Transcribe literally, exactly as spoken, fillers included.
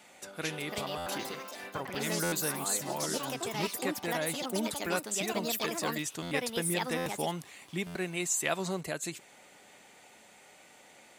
René Pamatier, Problemlöser im Small- und Mid-Cap-Bereich und Platzierungsspezialist. Und jetzt bei mir am Telefon. Lieber René, servus und herzlich